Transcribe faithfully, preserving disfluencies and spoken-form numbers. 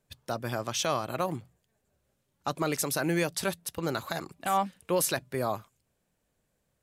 behöva köra dem. Att man liksom så här, nu är jag trött på mina skämt. Ja. Då släpper jag